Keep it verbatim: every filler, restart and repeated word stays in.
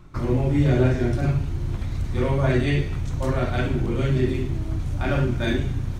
Oromoo biyya alaa jiran kana yeroo baay'ee qorra aduu odoo hin jedhin ala bultanii